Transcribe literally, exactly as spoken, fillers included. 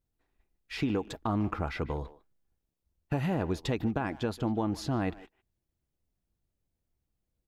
She looked uncrushable. Her hair was taken back just on one side,